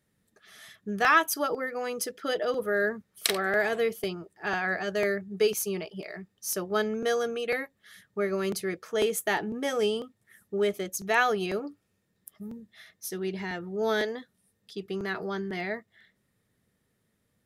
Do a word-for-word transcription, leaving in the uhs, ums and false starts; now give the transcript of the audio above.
That's what we're going to put over for our other thing, uh, our other base unit here. So one millimeter, we're going to replace that milli with its value. So we'd have one, keeping that one there,